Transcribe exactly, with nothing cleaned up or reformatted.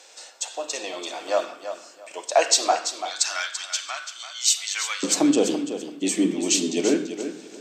첫 번째 내용이라면 비록 짧지만 잘 알고 있지만 이십이 절과 이십삼 절이 예수님이 누구신지를